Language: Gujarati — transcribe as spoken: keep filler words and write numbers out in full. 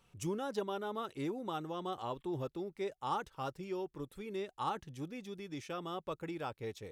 જૂના જમાનામાં એવું માનવામાં આવતું હતું કે આઠ હાથીઓ પૃથ્વીને આઠ જુદી જુદી દિશામાં પકડી રાખે છે.